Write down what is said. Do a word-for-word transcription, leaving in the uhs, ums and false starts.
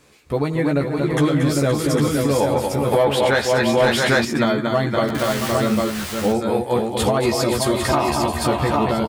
But when you're going to glue yourself to the floor whilst dressed in, whilst dressed in, you know, rainbow cones or, or, or tie yourself to a car so people don't